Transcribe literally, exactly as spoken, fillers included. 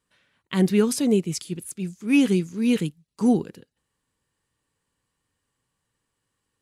And we also need these qubits to be really, really good.